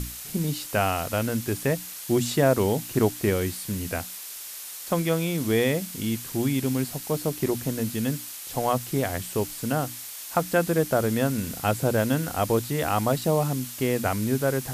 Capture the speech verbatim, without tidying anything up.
힘이시다 라는 뜻의 오시아로 기록되어 있습니다. 성경이 왜 이 두 이름을 섞어서 기록했는지는 정확히 알 수 없으나 학자들에 따르면 아사랴는 아버지 아마샤와 함께 남유다를